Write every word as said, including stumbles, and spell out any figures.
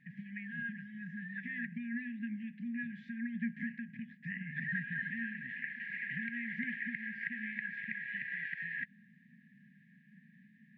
Formidable, quel bonheur de me retrouver au salon du prêt-à-porter. J'arrive juste pour ma simulation.